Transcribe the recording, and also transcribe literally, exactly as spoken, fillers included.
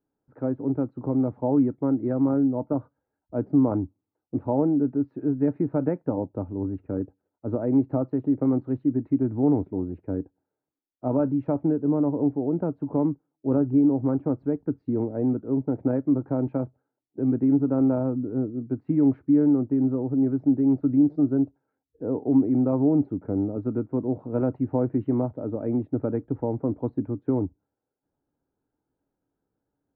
Kreis unterzukommender Frau gibt man eher mal ein Obdach als ein Mann. Und Frauen, das ist sehr viel verdeckte Obdachlosigkeit. Also eigentlich tatsächlich, wenn man es richtig betitelt, Wohnungslosigkeit. Aber die schaffen es immer noch irgendwo unterzukommen oder gehen auch manchmal Zweckbeziehungen ein mit irgendeiner Kneipenbekanntschaft, mit dem sie dann da Beziehungen spielen und dem sie auch in gewissen Dingen zu Diensten sind, um eben da wohnen zu können. Also das wird auch relativ häufig gemacht, also eigentlich eine verdeckte Form von Prostitution.